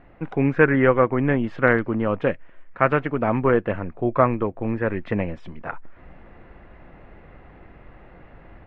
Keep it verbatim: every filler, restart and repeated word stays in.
공세를 이어가고 있는 이스라엘군이 어제 가자지구 남부에 대한 고강도 공세를 진행했습니다.